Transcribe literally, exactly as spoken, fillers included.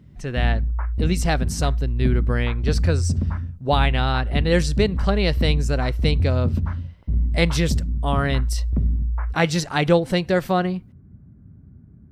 to that, at least having something new to bring, just because why not? And there's been plenty of things that I think of and just aren't, I just, I don't think they're funny.